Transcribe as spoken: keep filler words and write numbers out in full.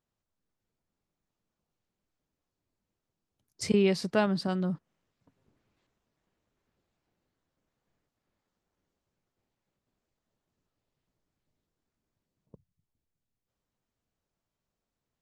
Sí, eso estaba pensando.